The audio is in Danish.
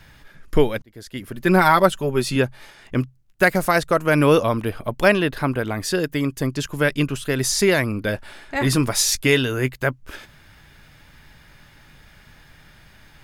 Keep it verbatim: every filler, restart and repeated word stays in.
på, at det kan ske. Fordi den her arbejdsgruppe siger, jamen, der kan faktisk godt være noget om det. Oprindeligt ham, der lancerede ideen, tænkte, det skulle være industrialiseringen, der, ja. der ligesom var skældet, ikke? Der